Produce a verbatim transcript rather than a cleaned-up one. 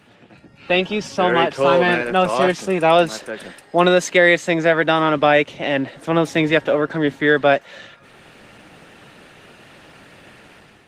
Thank you so Very much, cool, Simon. Man. No, awesome. Seriously, that was one of the scariest things I've ever done on a bike, and it's one of those things you have to overcome your fear, but